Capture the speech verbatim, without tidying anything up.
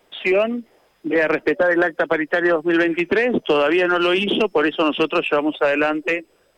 de respetar el acta paritaria dos mil veintitrés, todavía no lo hizo, por eso nosotros llevamos adelante